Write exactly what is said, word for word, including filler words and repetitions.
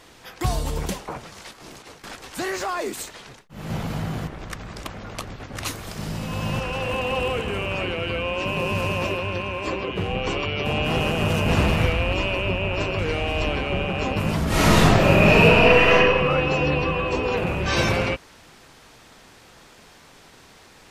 Заряжаюсь!